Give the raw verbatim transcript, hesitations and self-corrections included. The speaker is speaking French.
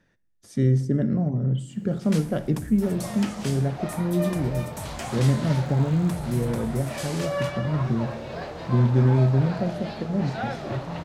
C'est c'est maintenant euh, super simple de le faire. Et puis il y a aussi euh, la technologie. euh, Il y a maintenant des thermomix, des, euh, des air fryers qui permettent de, de, de ne de ne pas le faire pour moi.